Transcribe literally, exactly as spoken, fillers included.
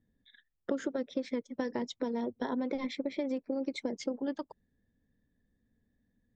পশু পাখির সাথে বা গাছপালা বা আমাদের আশেপাশে যে কোনো কিছু আছে ওগুলো তো